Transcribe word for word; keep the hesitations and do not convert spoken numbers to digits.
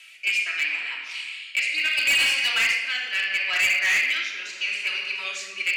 esta mañana. Espino Pineda ha sido maestra durante cuarenta años, los quince últimos directores